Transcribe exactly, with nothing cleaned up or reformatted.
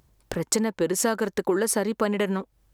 பிரச்சனை பெருசாகறதுக்குள்ள சரி பண்ணிடணும்.